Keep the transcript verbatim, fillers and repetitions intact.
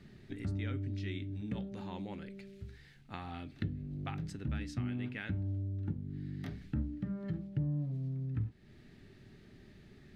It's the open G, not the harmonic. Uh, back to the bass line again.